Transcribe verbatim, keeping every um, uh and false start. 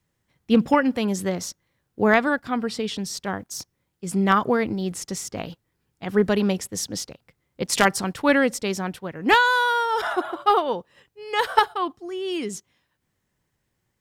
The important thing is this: wherever a conversation starts is not where it needs to stay. Everybody makes this mistake. It starts on Twitter, it stays on Twitter. No, no, please.